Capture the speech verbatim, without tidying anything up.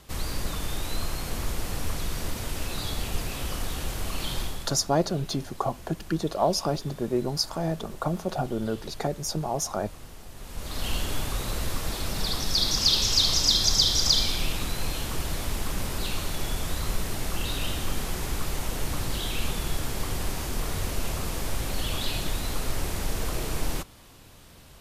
Das weite und tiefe Cockpit bietet ausreichende Bewegungsfreiheit und komfortable Möglichkeiten zum Ausreiten.